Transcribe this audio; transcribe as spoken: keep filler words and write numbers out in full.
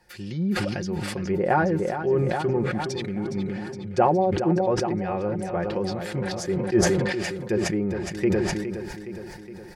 lief, also vom W D R ist und fünfundfünfzig Minuten dauert und aus dem Jahre zweitausendfünfzehn ist. Deswegen trägt